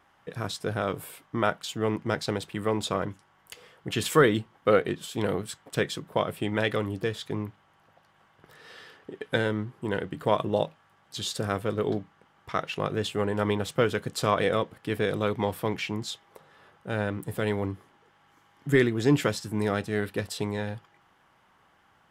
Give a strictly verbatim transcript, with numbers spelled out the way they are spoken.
it has to have max run max M S P runtime, which is free, but it's, you know, it takes up quite a few meg on your disk, and um, you know, it'd be quite a lot just to have a little patch like this running. I mean, I suppose I could tart it up, give it a load more functions. Um, if anyone really was interested in the idea of getting a